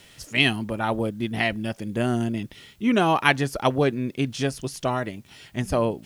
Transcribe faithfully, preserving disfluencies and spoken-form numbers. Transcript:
film, but I would didn't have nothing done, and you know, I just I wouldn't. It just was starting, and so